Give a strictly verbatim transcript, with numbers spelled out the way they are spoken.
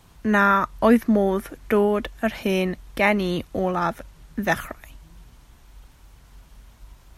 na oedd modd dod yr hen geni olaf ddechrau.